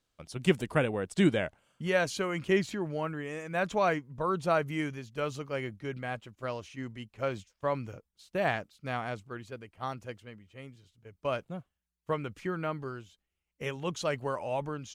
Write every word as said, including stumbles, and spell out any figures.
So give the credit where it's due there. Yeah, so in case you're wondering, and that's why bird's eye view, this does look like a good matchup for L S U because from the stats, now as Brody said, the context maybe changes a bit, but huh. from the pure numbers, it looks like where Auburn's